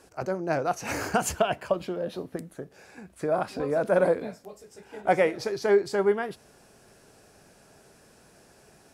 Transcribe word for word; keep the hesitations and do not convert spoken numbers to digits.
I don't know. That's a, that's a controversial thing to to ask me. I don't know. What's its akin? Okay, so so so we mentioned.